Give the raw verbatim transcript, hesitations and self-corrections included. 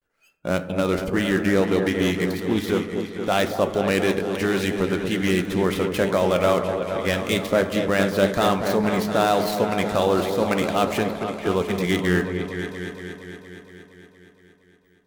Uh, another three-year deal. There'll be the exclusive dye-sublimated jersey for the P B A Tour, so check all that out. Again, H five G brands dot com. So many styles, so many colors, so many options. If you're looking to get your